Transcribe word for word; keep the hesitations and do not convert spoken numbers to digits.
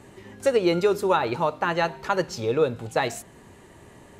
这个研究出来以后，大家他的结论不在